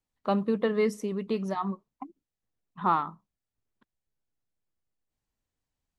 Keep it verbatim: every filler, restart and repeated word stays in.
Computer based CBT exam. हाँ।